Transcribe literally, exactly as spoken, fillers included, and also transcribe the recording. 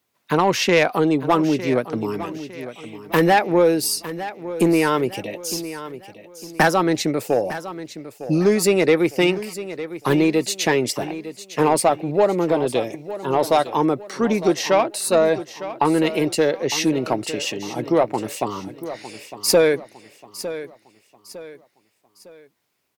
And I'll share only and one with you at the moment. And that was in the Army Cadets. As I mentioned before, losing at everything, I needed to change that. And I was like, what am I going to do? And I was like, I'm a pretty good shot, so I'm going to enter a shooting competition. I grew up on a farm. So,